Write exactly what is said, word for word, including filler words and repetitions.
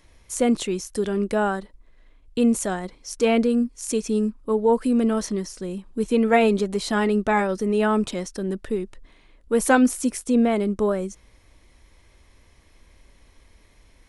Sentries stood on guard. Inside, standing, sitting, or walking monotonously, within range of the shining barrels in the arm chest on the poop, were some sixty men and boys.